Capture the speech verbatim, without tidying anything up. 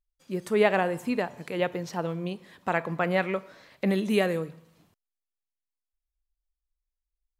Y estoy agradecida de que haya pensado en mí para acompañarlo en el día de hoy.